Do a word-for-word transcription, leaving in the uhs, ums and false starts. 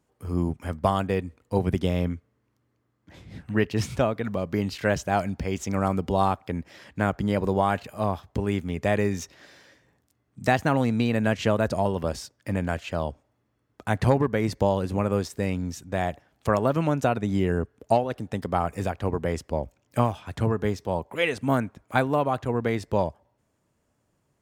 who have bonded over the game. Rich is talking about being stressed out and pacing around the block and not being able to watch. Oh, believe me, that is, that's not only me in a nutshell, that's all of us in a nutshell. October baseball is one of those things that for eleven months out of the year, all I can think about is October baseball. Oh, October baseball, greatest month. I love October baseball.